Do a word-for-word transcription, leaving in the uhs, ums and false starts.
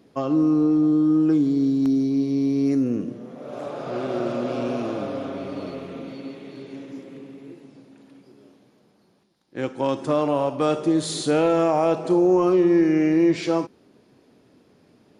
الضالين اقتربت الساعة وانشق